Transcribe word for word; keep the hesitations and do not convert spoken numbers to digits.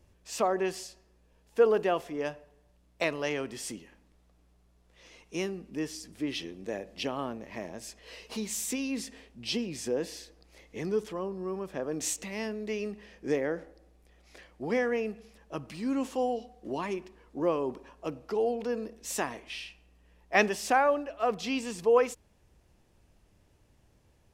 Sardis, Philadelphia, and Laodicea. In this vision that John has, he sees Jesus in the throne room of heaven, standing there, wearing a beautiful white robe, a golden sash, and the sound of Jesus' voice